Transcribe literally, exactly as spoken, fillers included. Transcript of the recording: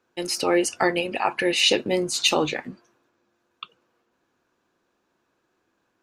Shipman stories are named after Shipman's children.